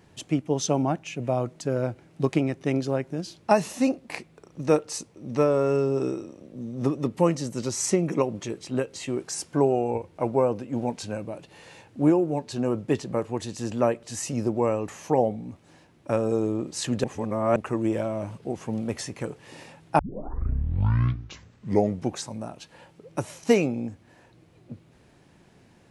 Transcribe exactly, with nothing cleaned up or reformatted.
people so much about uh, looking at things like this? I think that the, the the point is that a single object lets you explore a world that you want to know about. We all want to know a bit about what it is like to see the world from uh, Sudan, from Korea, or from Mexico. And long books on that. A thing